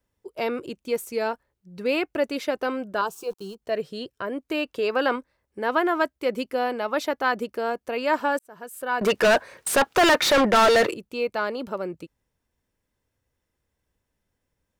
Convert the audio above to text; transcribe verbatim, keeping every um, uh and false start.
M इत्यस्य द्वे प्रतिशतं दास्यति तर्हि अन्ते केवलं नवनवत्यधिक नवशताधिक त्रयःसहस्राधिक सप्तलक्षं डालर् इत्येतानि भवन्ति।